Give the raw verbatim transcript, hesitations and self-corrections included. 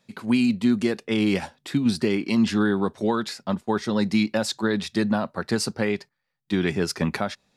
We do get a Tuesday injury report. Unfortunately, Dee Eskridge did not participate due to his concussion.